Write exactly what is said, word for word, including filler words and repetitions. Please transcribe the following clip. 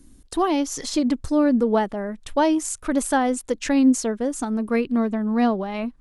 Twice she deplored the weather, twice criticized the train service on the Great Northern Railway,